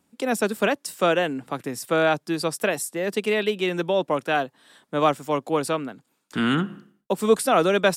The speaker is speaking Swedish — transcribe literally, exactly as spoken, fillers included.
Jag tycker nästan att du får rätt för den faktiskt. För att du sa stress. Jag tycker det ligger in the ballpark där med varför folk går i sömnen. Mm. Och för vuxna då, då är det bäst